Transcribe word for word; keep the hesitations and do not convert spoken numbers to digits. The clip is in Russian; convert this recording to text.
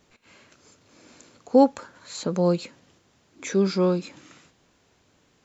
куб свой чужой